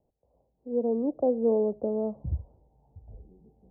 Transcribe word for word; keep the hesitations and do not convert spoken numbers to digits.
вероника золотова